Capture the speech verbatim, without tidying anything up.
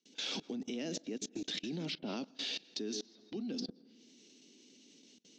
Und er ist jetzt im Trainerstab des Bundes.